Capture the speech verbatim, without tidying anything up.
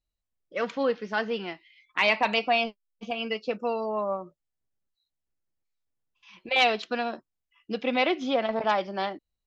Eu fui, fui sozinha. Aí acabei conhecendo, tipo. Meu, tipo, no, no primeiro dia, na verdade, né?